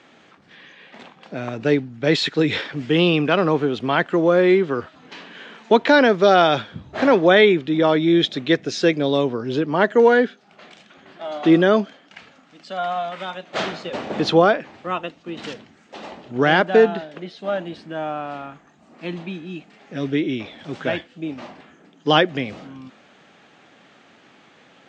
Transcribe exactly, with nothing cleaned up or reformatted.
Uh, they basically beamed, I don't know if it was microwave or what kind of uh, what kind of wave do y'all use to get the signal over? Is it microwave? Uh, do you know? It's a uh, rocket precip. It's what? Rocket precip. Rapid? And, uh, this one is the L B E. L B E, okay. Light beam. Light beam. Mm.